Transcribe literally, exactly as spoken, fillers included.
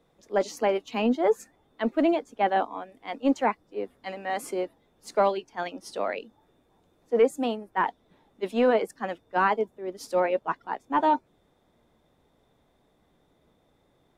legislative changes and putting it together on an interactive and immersive scrolly-telling story. So this means that the viewer is kind of guided through the story of Black Lives Matter